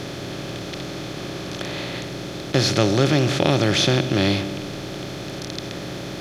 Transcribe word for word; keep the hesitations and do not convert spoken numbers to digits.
As the living Father sent me,